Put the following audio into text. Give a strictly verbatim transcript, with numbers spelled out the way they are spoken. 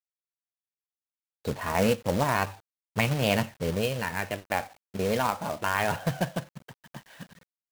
สุดท้ายผมว่าไม่แน่นะเดี๋ยวนี้หนังอาจจะแบบหนีไม่รอดก็ตายว่ะ